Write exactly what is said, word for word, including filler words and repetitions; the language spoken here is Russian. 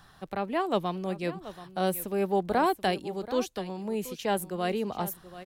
направляла во многих э, своего брата, и вот то, что мы сейчас говорим о